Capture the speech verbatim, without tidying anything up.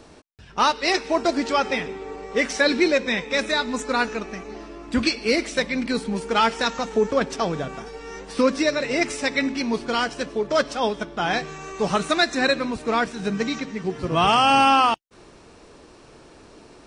आप एक फोटो खिंचवाते हैं, एक सेल्फी लेते हैं, कैसे आप मुस्कुराहट करते हैं? क्योंकि एक सेकंड की उस मुस्कुराहट से आपका फोटो अच्छा हो जाता है। सोचिए, अगर एक सेकंड की मुस्कुराहट से फोटो अच्छा हो सकता है, तो हर समय चेहरे पे मुस्कुराहट से जिंदगी कितनी खूबसूरत है।